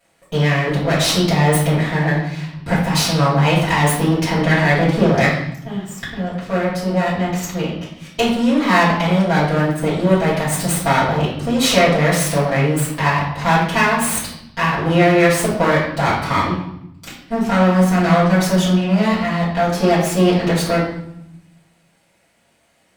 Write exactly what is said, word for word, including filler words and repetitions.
and what she does in her professional life as the Tender-Hearted Healer. Yes, I look forward to that next week. If you have any loved ones that you would like us to spotlight, please share their stories at podcast at weareyoursupport dot com. And follow us on all of our social media at L T F C underscore